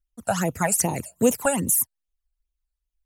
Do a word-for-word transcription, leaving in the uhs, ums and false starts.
The high price tag with Quince.